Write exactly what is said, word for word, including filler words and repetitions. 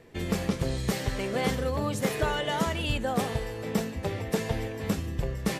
Tengo el rouge descolorido.